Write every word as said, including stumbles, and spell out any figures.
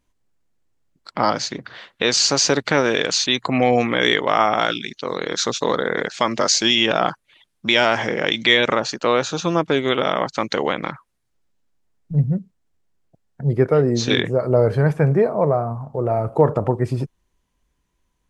Ah, sí. Es acerca de así como medieval y todo eso, sobre fantasía, viaje, hay guerras y todo eso. Es una película bastante buena. Ujú. ¿Y qué tal? ¿Y- Sí. y la, la versión extendida o la, o la corta? Porque sí, sí.